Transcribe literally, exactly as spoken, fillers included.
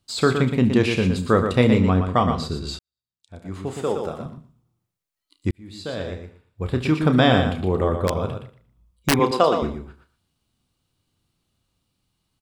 certain conditions for obtaining my promises. Have you fulfilled them? If you say, "What did you command, Lord our God?" he will tell you,